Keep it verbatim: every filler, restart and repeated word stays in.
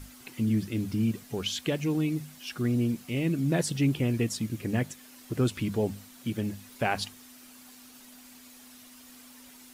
and use Indeed for scheduling, screening, and messaging candidates so you can connect with those people even faster.